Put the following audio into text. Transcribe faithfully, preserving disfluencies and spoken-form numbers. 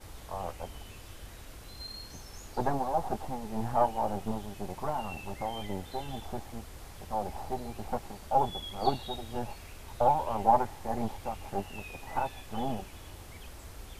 Uh, but then we're also changing how water is moving through the ground with all of these drainage systems, with all the city infrastructure, all of the roads that exist, all our water shedding structures with attached drainage.